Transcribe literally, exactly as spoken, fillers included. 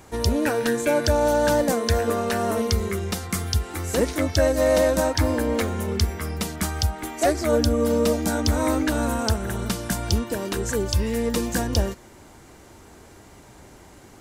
Ngisakala ngabami sehlupheke kakhulu sekuzolunga mama mntana sesivile ngithanda